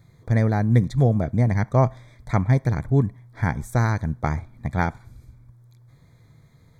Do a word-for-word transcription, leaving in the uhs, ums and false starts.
ภายในเวลาหนึ่งชั่วโมงแบบนี้นะครับก็ทำให้ตลาดหุ้นหายซ่ากันไปนะครับ